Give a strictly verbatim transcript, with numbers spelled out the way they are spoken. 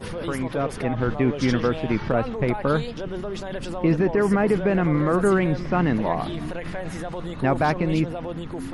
brings up in her Duke University Press paper is that there might have been a murdering son-in-law. Now, back in these